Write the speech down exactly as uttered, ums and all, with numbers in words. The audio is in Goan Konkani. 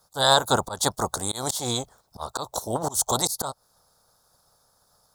तयार करपाचे प्रक्रिये विशीं म्हाका खूब हुस्को दिसता.